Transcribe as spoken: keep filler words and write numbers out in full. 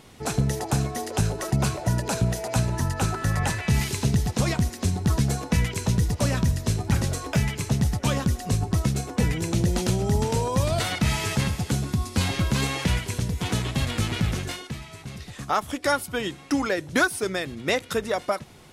African Spirit tous les deux semaines, mercredi à partir